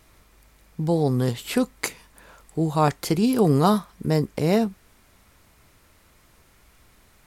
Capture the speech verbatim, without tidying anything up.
Bonetjukk. Hun har tre unger, men er